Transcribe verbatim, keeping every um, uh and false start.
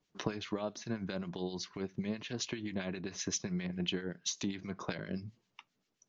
replaced Robson and Venables with Manchester United assistant manager Steve McClaren.